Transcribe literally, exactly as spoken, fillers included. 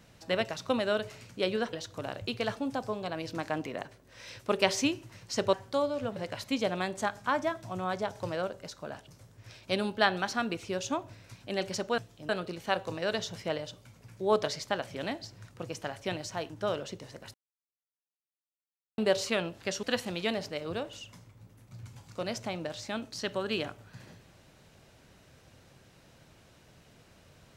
de becas comedor y ayuda al escolar, y que la Junta ponga la misma cantidad, porque así se por todos los de Castilla-La Mancha haya o no haya comedor escolar. En un plan más ambicioso, en el que se puedan utilizar comedores sociales u otras instalaciones, porque instalaciones hay en todos los sitios de Castilla. Inversión que supone trece millones de euros, con esta inversión se podría